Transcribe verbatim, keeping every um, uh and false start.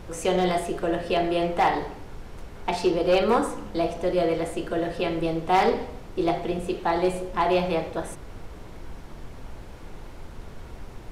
Introducción a la psicología ambiental. Allí veremos la historia de la psicología ambiental y las principales áreas de actuación.